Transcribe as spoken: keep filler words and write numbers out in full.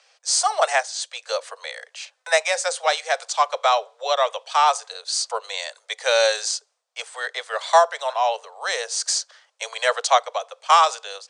Someone has to speak up for marriage. And I guess that's why you have to talk about what are the positives for men, because if we're if we're harping on all of the risks and we never talk about the positives,